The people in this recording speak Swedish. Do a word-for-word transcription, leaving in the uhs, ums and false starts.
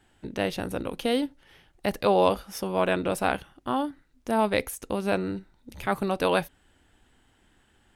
Det känns ändå okej. Ett år så var det ändå så här, ja, det har växt. Och sen kanske något år efter